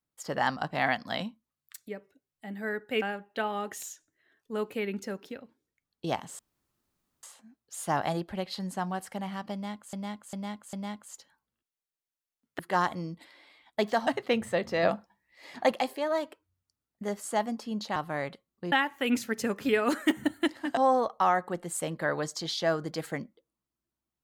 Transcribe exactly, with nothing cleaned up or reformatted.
to them, apparently. Yep. And her page about dogs locating Tokyo. Yes. So any predictions on what's going to happen next and next and next and next? We've gotten, like, the whole, I think so too. Like, I feel like the seventeen covered. Bad things for Tokyo. The whole arc with the sinker was to show the different